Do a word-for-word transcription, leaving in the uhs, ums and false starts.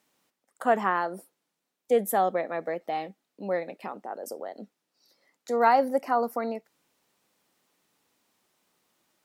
could have, did celebrate my birthday. We're going to count that as a win. Derive the California